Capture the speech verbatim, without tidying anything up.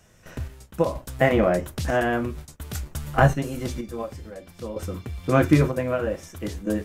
But anyway, um, I think you just need to watch it, Red. It's awesome. The most beautiful thing about this is the